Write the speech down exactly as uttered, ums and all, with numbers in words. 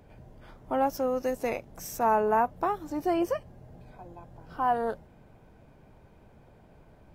Hola, saludos desde Xalapa, ¿sí se dice? Jalapa. Jal